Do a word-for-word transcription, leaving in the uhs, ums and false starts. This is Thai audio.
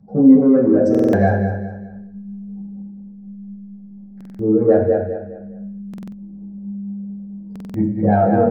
พรุ่งนี้ไม่เหลือเสียดายดูหรือยังหยุดยาว